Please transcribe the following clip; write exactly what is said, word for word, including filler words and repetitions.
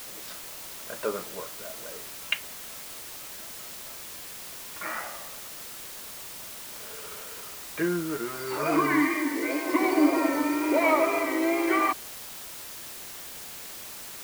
That doesn't work that way. Do do.